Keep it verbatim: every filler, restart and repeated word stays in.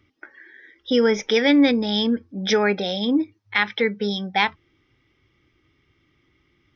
He was given the name Jourdain after being baptized.